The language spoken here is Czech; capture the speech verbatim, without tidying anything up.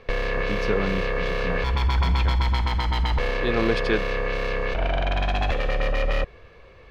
A více o nich řekne Kamča. Jenom ještě